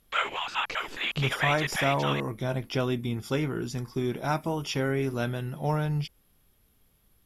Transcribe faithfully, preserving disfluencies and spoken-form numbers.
The five sour organic jelly bean flavors include apple, cherry, lemon, orange,